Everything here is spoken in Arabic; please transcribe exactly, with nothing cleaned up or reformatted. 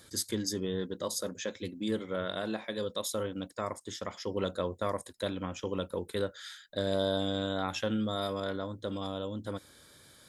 سكيلز بتأثر بشكل كبير. أقل حاجة بتأثر إنك تعرف تشرح شغلك أو تعرف تتكلم عن شغلك أو كده. آه، عشان ما لو أنت ما لو أنت ما